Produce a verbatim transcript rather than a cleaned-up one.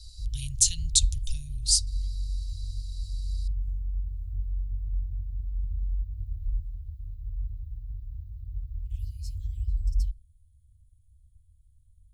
I intend to propose.